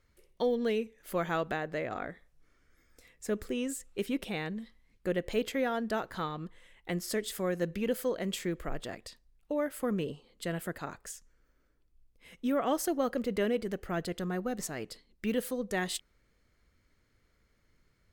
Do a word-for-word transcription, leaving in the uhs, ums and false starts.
only for how bad they are. So please, if you can, go to patreon dot com and search for The Beautiful and True Project, or for me, Jennifer Cox. You are also welcome to donate to the project on my website, beautiful dash